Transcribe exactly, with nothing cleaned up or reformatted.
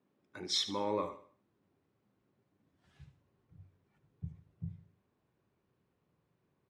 and smaller.